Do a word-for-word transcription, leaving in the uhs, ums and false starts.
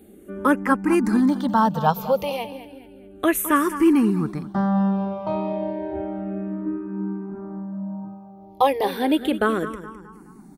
और कपड़े धुलने के बाद रफ होते हैं और साफ भी नहीं होते, और नहाने के बाद